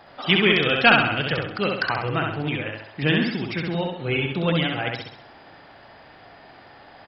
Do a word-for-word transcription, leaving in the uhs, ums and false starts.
集会者占领了整个卡德曼公园，人数之多为多年来